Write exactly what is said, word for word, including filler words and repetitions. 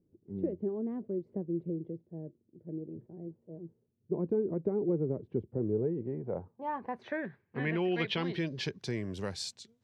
Mm. True. So on average, seven changes per, per meeting size. So. No, I don't. I doubt whether that's just Premier League either. Yeah, that's true. I no, mean, all the Championship point. teams rest